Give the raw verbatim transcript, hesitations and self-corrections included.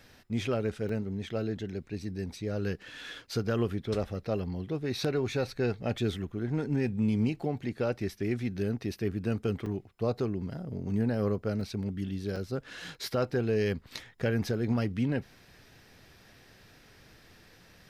nici la referendum, nici la alegerile prezidențiale să dea lovitura fatală Moldovei, să reușească acest lucru. Deci nu, nu e nimic complicat, este evident, este evident pentru toată lumea. Uniunea Europeană se mobilizează, statele care înțeleg mai bine